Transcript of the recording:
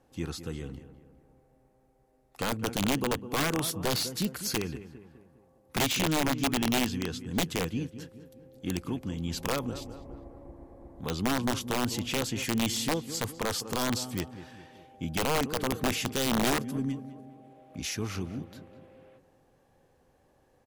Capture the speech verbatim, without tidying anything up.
те расстояния. Как бы то ни было, парус достиг цели. Причина его гибели неизвестна. Метеорит или крупная неисправность. Возможно, что он сейчас еще несется в пространстве, и герои, которых мы считаем мертвыми, еще живут.